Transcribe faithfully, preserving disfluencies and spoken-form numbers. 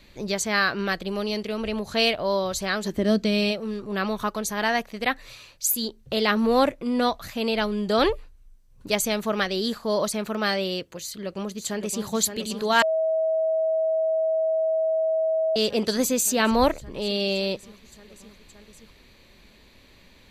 ya sea matrimonio entre hombre y mujer o sea un sacerdote, un, una monja consagrada, etcétera, si el amor no genera un don, ya sea en forma de hijo o sea en forma de, pues lo que hemos dicho antes, hijo espiritual, eh, entonces ese amor... Eh,